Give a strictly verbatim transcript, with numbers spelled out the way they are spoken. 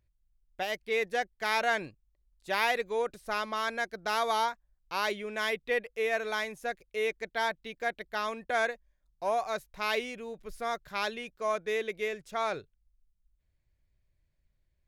पैकेजक कारण, चारि गोट सामानक दावा आ यूनाइटेड एयरलाइन्सक एक टा टिकट काउण्टर अस्थायी रूपसँ खाली कऽ देल गेल छल।